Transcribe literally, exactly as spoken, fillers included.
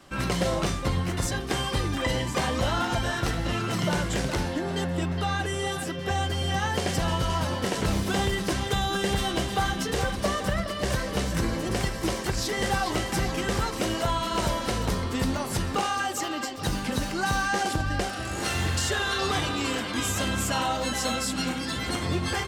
Summer sour and summer sweet.